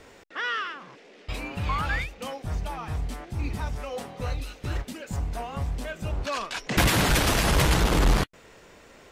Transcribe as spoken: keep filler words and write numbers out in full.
I no style. He has no grace. This arm is a gun.